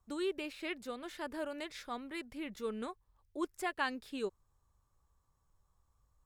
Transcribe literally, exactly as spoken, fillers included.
দুই দেশের জনসাধারণের সমৃদ্ধির জন্য উচ্চাকাঙ্ক্ষীও।